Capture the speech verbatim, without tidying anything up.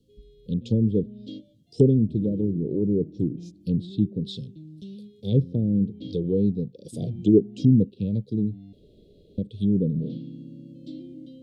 In terms of putting together your order of proof and sequencing, I find the way that if I do it too mechanically, I don't have to hear it anymore.